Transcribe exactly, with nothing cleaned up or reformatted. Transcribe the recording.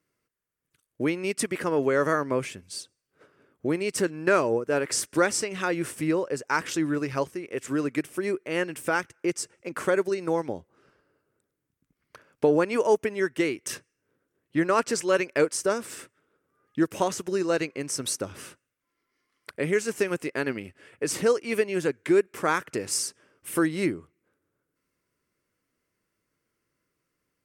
We need to become aware of our emotions. We need to know that expressing how you feel is actually really healthy. It's really good for you. And in fact, it's incredibly normal. But when you open your gate, you're not just letting out stuff, you're possibly letting in some stuff. And here's the thing with the enemy, is he'll even use a good practice for you.